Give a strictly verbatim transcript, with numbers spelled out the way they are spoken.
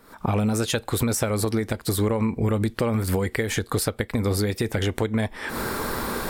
ale na začiatku sme sa rozhodli takto z úrom urobiť to len v dvojke, všetko sa pekne dozviete, takže poďme